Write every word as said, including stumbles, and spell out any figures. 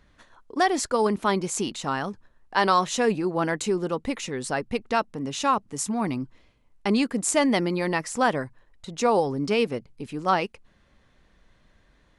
Let us go and find a seat, child, and I'll show you one or two little pictures I picked up in the shop this morning, and you could send them in your next letter to Joel and David, if you like.